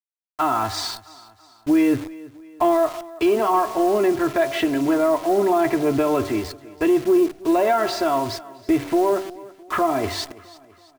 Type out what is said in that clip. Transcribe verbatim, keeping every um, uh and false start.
us with our, in our own imperfection and with our own lack of abilities. But if we lay ourselves before Christ